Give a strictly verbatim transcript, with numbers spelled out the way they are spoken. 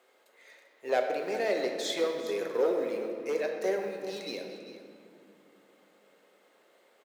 La primera elección de Rowling era Terry Gilliam.